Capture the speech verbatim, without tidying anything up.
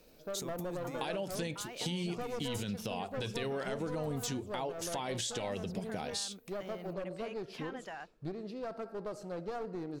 I don't think he even thought that they were ever going to out five-star the Buckeyes.